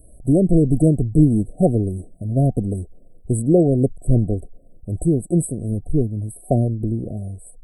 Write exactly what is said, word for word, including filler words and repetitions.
The Emperor began to breathe heavily and rapidly. His lower lip trembled, and tears instantly appeared in his fine blue eyes.